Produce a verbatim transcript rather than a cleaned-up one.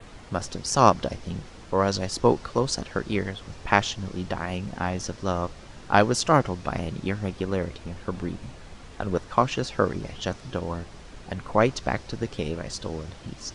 must have sobbed, I think, for as I spoke close at her ears with passionately dying eyes of love, I was startled by an irregularity in her breathing, and with cautious hurry I shut the door, and quite back to the cave I stole in haste.